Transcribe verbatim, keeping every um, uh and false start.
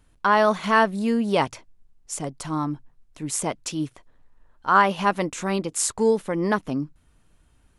"I'll have you yet," said Tom, through set teeth. "I haven't trained at school for nothing."